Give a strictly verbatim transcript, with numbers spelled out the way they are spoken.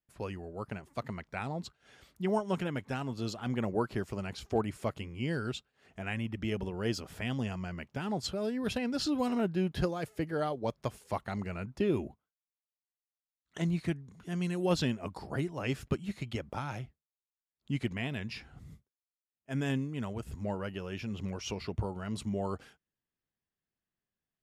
while you were working at fucking McDonald's. You weren't looking at McDonald's as I'm going to work here for the next forty fucking years and I need to be able to raise a family on my McDonald's. Well, you were saying this is what I'm going to do till I figure out what the fuck I'm going to do. And you could, I mean, it wasn't a great life, but you could get by. You could manage. And then, you know, with more regulations, more social programs, more